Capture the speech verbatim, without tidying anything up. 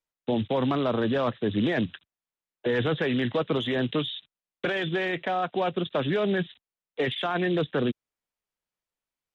conforman la red de abastecimiento. De esas seis mil cuatrocientos, tres de cada cuatro estaciones están en los territorios